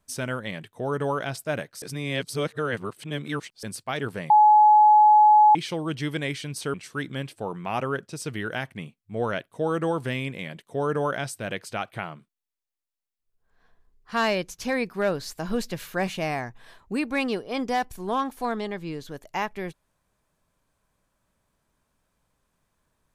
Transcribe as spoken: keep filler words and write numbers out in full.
center and corridor aesthetics, in spider vein. Facial rejuvenation surgery treatment for moderate to severe acne. More at corridor vein and corridor aesthetics dot com. Hi, it's Terry Gross, the host of Fresh Air. We bring you in-depth, long-form interviews with actors.